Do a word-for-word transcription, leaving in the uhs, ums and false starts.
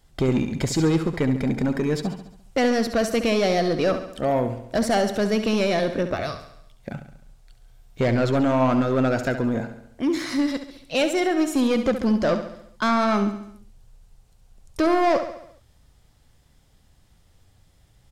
Que, que sí lo dijo, que, que, que no quería eso. Pero después de que ella ya lo dio. Oh. O sea, después de que ella ya lo preparó. Ya. Ya, yeah, no es bueno, no es bueno gastar comida. Ese era mi siguiente punto. Um, tú...